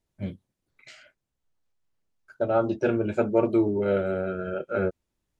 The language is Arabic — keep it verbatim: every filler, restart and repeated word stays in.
مم. كان عندي الترم اللي فات برضو